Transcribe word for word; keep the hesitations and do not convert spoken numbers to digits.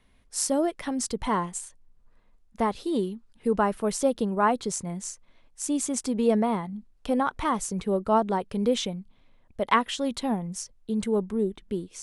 So it comes to pass that he, who by forsaking righteousness ceases to be a man, cannot pass into a godlike condition, but actually turns into a brute beast.